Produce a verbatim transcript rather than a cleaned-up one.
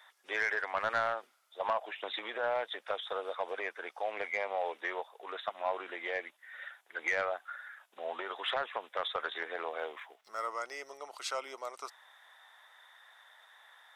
ډېر ډېر مننه. زما خوشنصیبي ده چې تاسو سره د خبرې اترې کوم لګیم او دې وخت ولسم اوري لګیا وي لګیا وه نو ډېر خوشحال شوم تاسو سره چې هلو هی وشو. مهرباني، موږ هم خوشحال یو. مننه.